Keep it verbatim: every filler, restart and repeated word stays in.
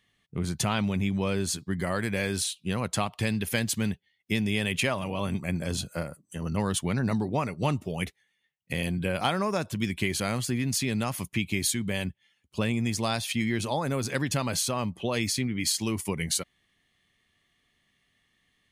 It was a time when he was regarded as, you know, a top ten defenseman in the N H L. Well, and, and as uh, you know, a Norris winner, number one at one point. And uh, I don't know that to be the case. I honestly didn't see enough of P K Subban playing in these last few years. All I know is every time I saw him play, he seemed to be slew footing. So